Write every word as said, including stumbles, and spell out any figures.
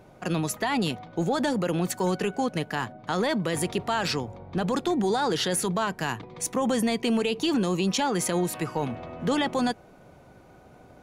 в гарному стані у водах Бермудського трикутника, але без екіпажу. На борту була лише собака. Спроби знайти моряків не увінчалися успіхом. Доля понад